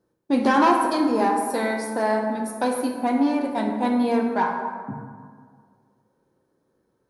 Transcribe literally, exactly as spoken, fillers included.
McDonald's India serves the McSpicy Paneer and Paneer Wrap.